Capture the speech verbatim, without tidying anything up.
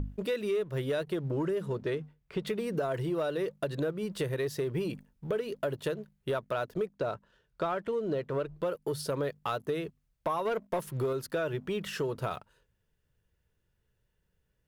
उनके लिए भैया के बूढ़े होते खिचड़ी दाढ़ी वाले अजनबी चेहरे से भी बड़ी अड़चन या प्राथमिकता कार्टून नेटवर्क पर उस समय आते पावर पफ गर्ल्स का रिपीट शो था।